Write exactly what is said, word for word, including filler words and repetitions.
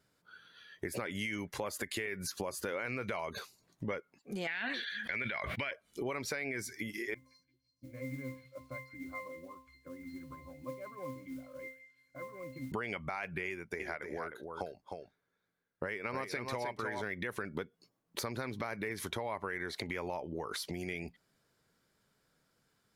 It's not you plus the kids plus the and the dog, but yeah, and the dog. But what I'm saying is, it, negative effects that you have at work are easy to bring home. Like everyone can do that, right? Everyone can bring a bad day that they had at work, at work home, home, right? And I'm right? not saying I'm tow not operators saying tow- are any different, but sometimes bad days for tow operators can be a lot worse. Meaning,